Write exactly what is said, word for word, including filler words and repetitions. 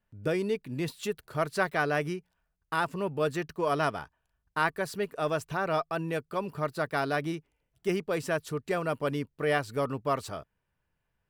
दैनिक निश्चित खर्चका लागि आफ्नो बजेटको अलावा आकस्मिक अवस्था र अन्य कम खर्चका लागि केही पैसा छुट्याउन पनि प्रयास गर्नुपर्छ।